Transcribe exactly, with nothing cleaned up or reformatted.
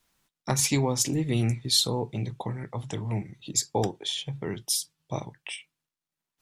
As he was leaving he saw in the corner of the room his old shepherd's pouch.